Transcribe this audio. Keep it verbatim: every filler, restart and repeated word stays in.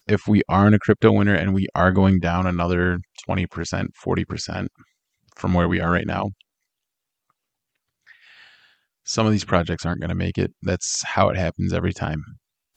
if we are in a crypto winter and we are going down another twenty percent, forty percent from where we are right now, some of these projects aren't going to make it. That's how it happens every time.